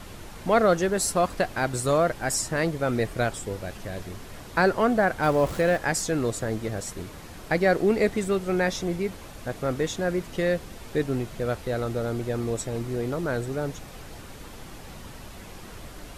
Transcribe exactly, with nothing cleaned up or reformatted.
ما راجع به ساخت ابزار از سنگ و مفرق صحبت کردیم. الان در اواخر عصر نوسنگی هستیم. اگر اون اپیزود رو نشنیدید حتما بشنوید که بدونید که وقتی الان دارم میگم نوسنگی و اینا منظورم